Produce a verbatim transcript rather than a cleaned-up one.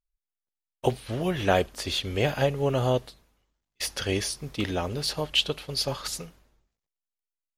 Obwohl Leipzig mehr Einwohner hat, ist Dresden die Landeshauptstadt von Sachsen.